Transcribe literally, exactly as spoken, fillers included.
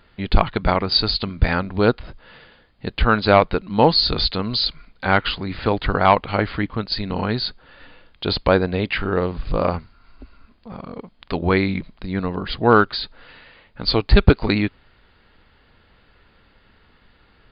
you talk about a system bandwidth, it turns out that most systems actually filter out high-frequency noise just by the nature of uh, uh, the way the universe works. And so typically you